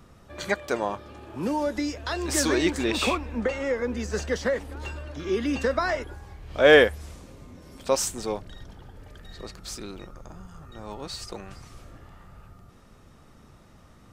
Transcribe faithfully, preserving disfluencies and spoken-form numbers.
Schmeckt immer. Nur die angesehensten so Kunden beehren dieses Geschäft. Die Elite weit. Ey. Was ist das denn so? So, was gibt's denn? Ah, eine Rüstung.